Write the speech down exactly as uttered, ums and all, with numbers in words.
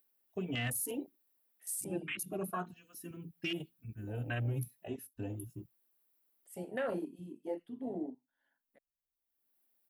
conhecem simplesmente pelo fato de você não ter, entendeu? É, muito, é estranho, assim. Sim, não, e, e é tudo...